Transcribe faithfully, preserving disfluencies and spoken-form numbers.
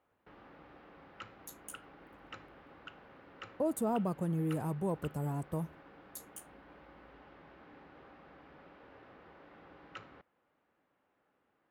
Otu agbakọnyere abụọ pụtara atọ.